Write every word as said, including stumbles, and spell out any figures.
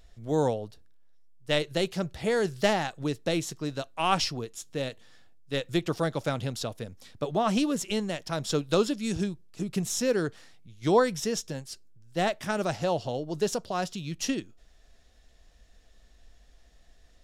world, they they compare that with basically the Auschwitz that that Viktor Frankl found himself in. But while he was in that time, so those of you who who consider your existence that kind of a hellhole, well, this applies to you too.